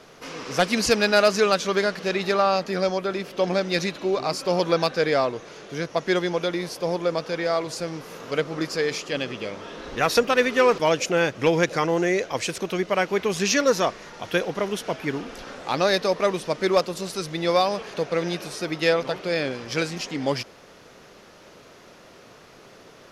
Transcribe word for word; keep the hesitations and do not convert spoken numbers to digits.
Zatím jsem nenarazil na člověka, který dělá tyhle modely v tomhle měřítku a z tohohle materiálu. Protože papírové modely z tohohle materiálu jsem v republice ještě neviděl. Já jsem tady viděl válečné dlouhé kanony a všechno to vypadá jako je to ze železa. A to je opravdu z papíru? Ano, je to opravdu z papíru a to, co jste zmiňoval, to první, co jste viděl, tak to je železniční mož.